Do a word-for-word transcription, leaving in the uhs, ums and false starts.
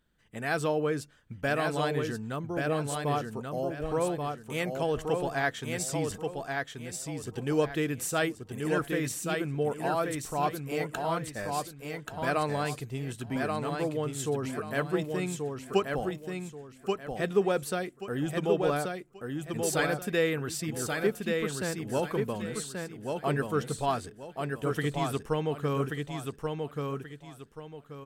And as always, BetOnline is your number one spot for all pro and college football action this season. Football action this season. With the new updated site, with the new interface, site, even more odds, props, and contests, BetOnline continues to be your number one source for everything football. Football. Head to the website or use the mobile app or use the mobile app. Sign up today and receive your fifty percent welcome bonus on your first deposit. Don't forget to use the promo code. Don't forget to use the promo code.